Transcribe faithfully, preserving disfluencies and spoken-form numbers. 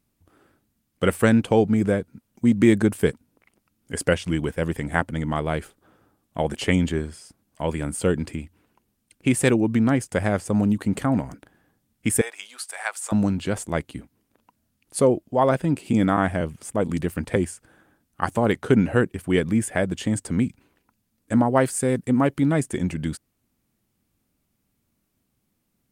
But a friend told me that we'd be a good fit, especially with everything happening in my life, all the changes, all the uncertainty. He said it would be nice to have someone you can count on. He said he used to have someone just like you. So while I think he and I have slightly different tastes, I thought it couldn't hurt if we at least had the chance to meet. And my wife said it might be nice to introduce